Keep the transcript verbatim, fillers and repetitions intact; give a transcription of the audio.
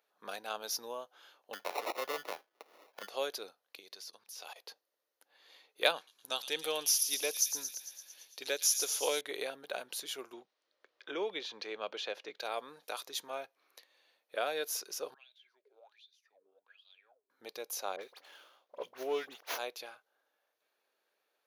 Mein Name ist Noah und, und heute geht es um Zeit. Ja, nachdem wir uns die, letzten, die letzte Folge eher mit einem psychologischen Thema beschäftigt haben, dachte ich mal, ja, jetzt ist auch mit der Zeit, obwohl die Zeit ja